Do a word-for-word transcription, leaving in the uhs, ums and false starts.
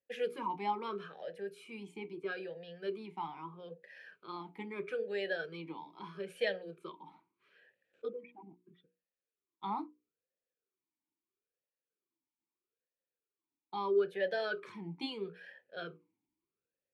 就是最好不要乱跑，就去一些比较有名的地方，然后呃跟着正规的那种呃线路走。多多少少就是啊。呃，我觉得肯定，呃，